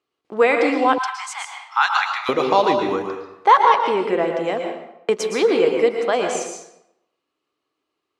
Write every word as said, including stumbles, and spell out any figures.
Where do you want to visit? I'd like to go to Hollywood. That might be a good idea. It's really a good place.